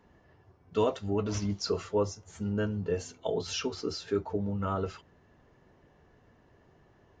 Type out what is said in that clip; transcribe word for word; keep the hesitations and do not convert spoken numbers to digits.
Dort wurde sie zur Vorsitzenden des Ausschusses für kommunale Fragen.